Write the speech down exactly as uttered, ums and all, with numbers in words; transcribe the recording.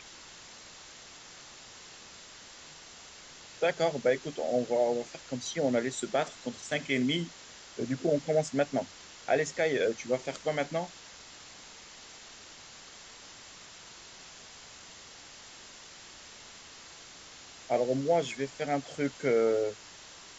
D'accord, bah écoute, on va, on va faire comme si on allait se battre contre cinq ennemis. Euh, du coup, on commence maintenant. Allez, Sky, euh, tu vas faire quoi maintenant? Alors moi, je vais faire un truc. euh,